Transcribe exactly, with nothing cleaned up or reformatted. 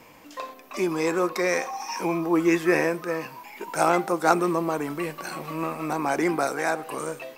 Y miro que un bullicio de gente, estaban tocando una marimba, una, una marimba de arco. ¿eh?